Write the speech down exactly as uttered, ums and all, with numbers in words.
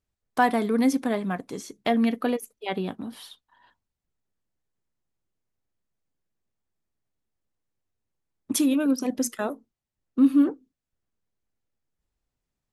Para el lunes y para el martes. El miércoles, ¿qué haríamos? Sí, me gusta el pescado. Ujú.